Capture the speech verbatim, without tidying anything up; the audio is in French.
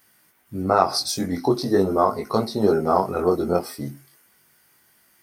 Mars subit quotidiennement et continuellement la loi de Murphy.